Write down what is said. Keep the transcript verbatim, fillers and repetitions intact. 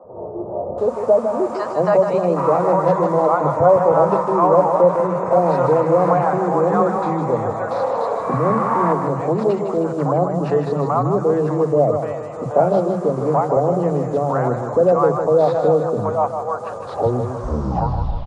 This segment unfortunately damaged heavy match and powerful undefeated upset each time during the undefeated in this season. The men's team has completely escaped the mountain division with University of Ed. The final weekend against Columbia and John would set up their playoff fortune.